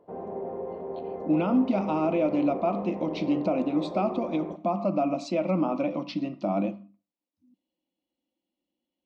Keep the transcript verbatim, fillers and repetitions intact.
Un'ampia area della parte occidentale dello stato è occupata dalla Sierra Madre Occidentale.